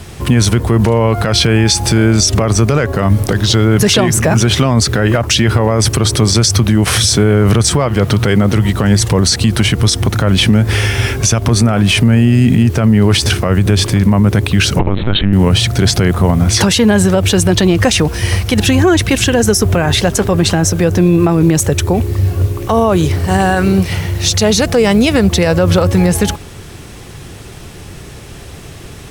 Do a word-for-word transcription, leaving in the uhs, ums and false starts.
Niezwykły, bo Kasia jest z bardzo daleka. Także ze Śląska. Ze Śląska. Ja przyjechała prosto ze studiów z Wrocławia tutaj na drugi koniec Polski. Tu się spotkaliśmy, zapoznaliśmy i, i ta miłość trwa. Widać, tutaj mamy taki już owoc naszej miłości, który stoi koło nas. To się nazywa przeznaczenie. Kasiu, kiedy przyjechałaś pierwszy raz do Supraśla, co pomyślałam sobie o tym małym miasteczku? Oj, um, szczerze to ja nie wiem, czy ja dobrze o tym miasteczku